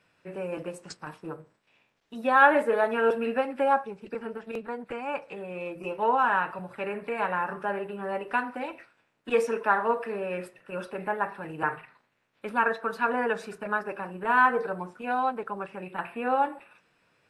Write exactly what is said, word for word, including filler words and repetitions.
de, de este espacio. Y ya desde el año dos mil veinte, a principios del dos mil veinte, eh, llegó a, como gerente a la Ruta del Vino de Alicante y es el cargo que, que ostenta en la actualidad. Es la responsable de los sistemas de calidad, de promoción, de comercialización